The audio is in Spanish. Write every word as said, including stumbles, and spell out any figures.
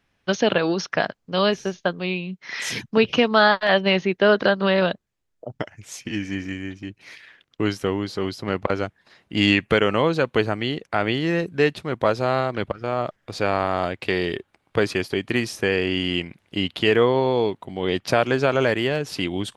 no se rebusca, no, estas están muy, muy quemadas, necesito otra nueva. Sí, sí, sí, sí, sí. Justo, justo, justo me pasa. Y, pero no, o sea, pues a mí, a mí de, de hecho me pasa, me pasa, o sea, que pues si estoy triste y, y quiero como echarle sal a la herida, sí busco